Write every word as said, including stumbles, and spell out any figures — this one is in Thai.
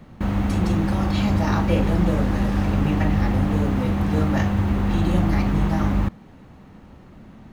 จริงๆก็แทบจะอัปเดตเรื่องเดิมเลยค่ะยังมีปัญหาเรื่องเดิมเลยเรื่องแบบพี่ที่ทำงานงี่เง่า